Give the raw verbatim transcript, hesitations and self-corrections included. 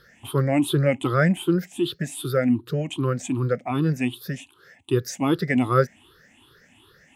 Von neunzehnhundertdreiundfünfzig bis zu seinem Tod neunzehnhunderteinundsechzig der zweite General